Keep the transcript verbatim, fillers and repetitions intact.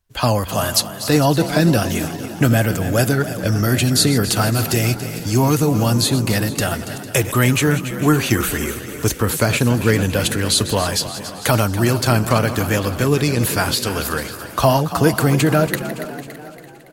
Power plants, they all depend on you. No matter the weather, emergency, or time of day, you're the ones who get it done. At Grainger, we're here for you with professional-grade industrial supplies. Count on real-time product availability and fast delivery. Call, click Grainger dot com.